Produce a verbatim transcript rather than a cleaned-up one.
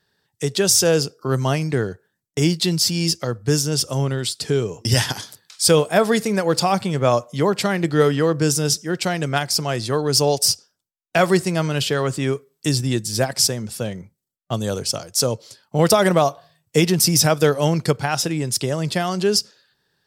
It just says, reminder, agencies are business owners too. Yeah. So everything that we're talking about, you're trying to grow your business, you're trying to maximize your results. Everything I'm going to share with you is the exact same thing on the other side. So when we're talking about agencies have their own capacity and scaling challenges,